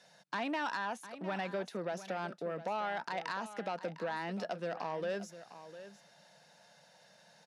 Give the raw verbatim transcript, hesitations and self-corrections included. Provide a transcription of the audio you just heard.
I now ask I now when I go to a restaurant to or a bar, I ask bar, about the I brand of their olives. Of their olives.